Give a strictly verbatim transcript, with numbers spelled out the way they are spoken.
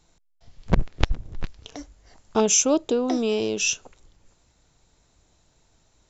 а шо ты умеешь